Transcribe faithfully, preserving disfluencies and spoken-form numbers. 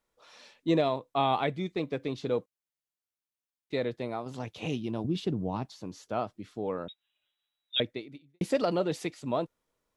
You know, uh, I do think that things should open. The other thing, I was like, hey, you know, we should watch some stuff before. Like they they said another six months.